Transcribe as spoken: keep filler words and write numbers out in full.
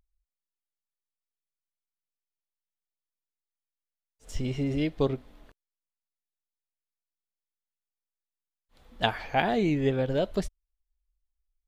Sí, sí, sí, por... Ajá, y de verdad, pues